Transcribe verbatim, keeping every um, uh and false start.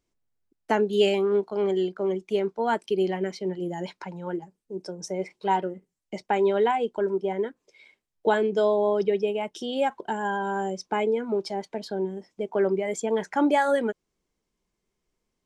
también con el, con el tiempo adquirí la nacionalidad española. Entonces, claro, española y colombiana. Cuando yo llegué aquí a, a España, muchas personas de Colombia decían, has cambiado demasiado.